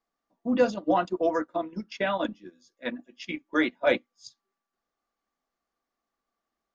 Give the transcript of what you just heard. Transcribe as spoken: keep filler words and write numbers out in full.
Who doesn't want to overcome new challenges and achieve great heights?